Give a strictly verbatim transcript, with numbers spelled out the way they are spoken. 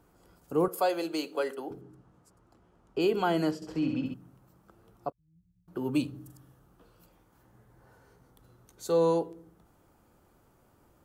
root five will be equal to a minus three b upon two b. So